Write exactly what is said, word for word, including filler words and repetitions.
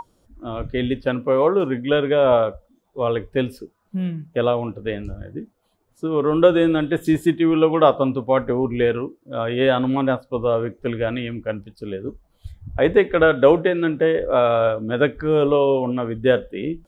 వెళ్ళి చనిపోయేవాళ్ళు రెగ్యులర్గా వాళ్ళకి తెలుసు ఎలా ఉంటుంది అనేది. సో రెండోది ఏంటంటే సీసీటీవీలో కూడా అతనితో పాటు ఎవరు లేరు, ఏ అనుమానాస్పద వ్యక్తులు కానీ ఏం కనిపించలేదు. అయితే ఇక్కడ డౌట్ ఏంటంటే మెదక్లో ఉన్న విద్యార్థి